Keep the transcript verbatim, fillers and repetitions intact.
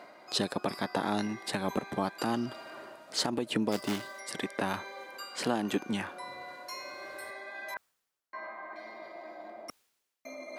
jaga perkataan, jaga perbuatan. Sampai jumpa di cerita selanjutnya.